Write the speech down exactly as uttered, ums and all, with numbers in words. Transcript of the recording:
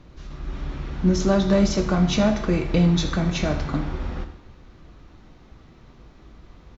наслаждайся камчаткой энджи камчатка